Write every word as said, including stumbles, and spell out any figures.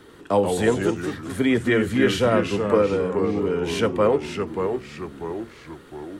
ausente, deveria ter viajado para o Japão.